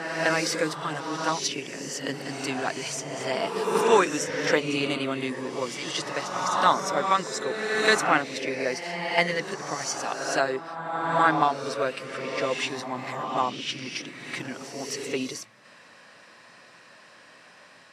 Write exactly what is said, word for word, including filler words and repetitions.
And I used to go to Pineapple Dance Studios and, and do like lessons there. Before it was trendy and anyone knew who it was, it was just the best place to dance. So I'd run to school, go to Pineapple Studios, and then they put the prices up. So my mum was working for a job, she was a one-parent mum, she literally couldn't afford to feed us